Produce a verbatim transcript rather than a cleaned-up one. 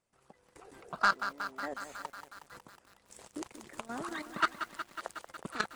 You can come on.